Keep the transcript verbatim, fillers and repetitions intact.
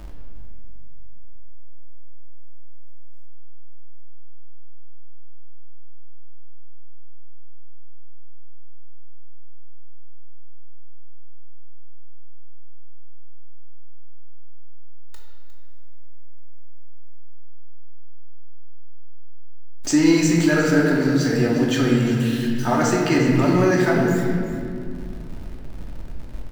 Sí, sí, claro, claro que a mí me sucedía mucho y ahora sí que no lo he dejado.